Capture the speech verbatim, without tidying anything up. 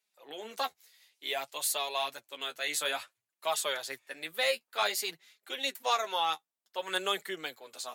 lunta ja tossa ollaan otettu noita isoja kasoja sitten, niin veikkaisin, kyllä niitä varmaan tuommoinen noin kymmenkunta